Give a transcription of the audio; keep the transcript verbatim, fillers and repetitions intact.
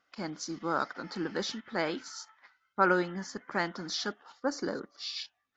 Mackenzie worked on television plays following his apprenticeship with Loach.